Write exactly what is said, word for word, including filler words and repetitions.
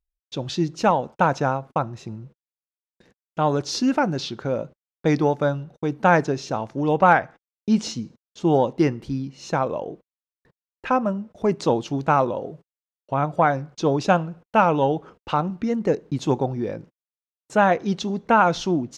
总是叫大家放心。到了吃饭的时刻，贝多芬会带着小福楼拜一起坐电梯下楼。他们会走出大楼，缓缓走向大楼旁边的一座公园。在一株大树